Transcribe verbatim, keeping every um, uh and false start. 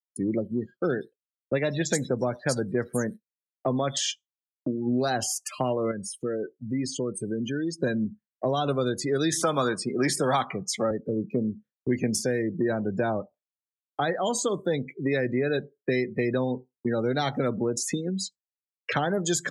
dude. Like, you're hurt. Like, I just think the Bucs have a different, a much less tolerance for these sorts of injuries than a lot of other teams, at least some other teams, at least the Rockets, right? That we can we can say beyond a doubt. I also think the idea that they, they don't, you know, they're not going to blitz teams kind of just